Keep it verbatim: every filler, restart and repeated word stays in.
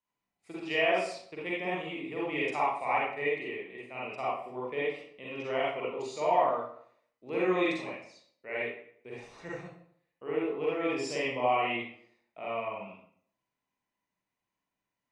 for the Jazz to pick them. He, he'll be a top five pick, if not a top four pick in the draft. But Ausar, literally twins, right? They're literally the same body. Um,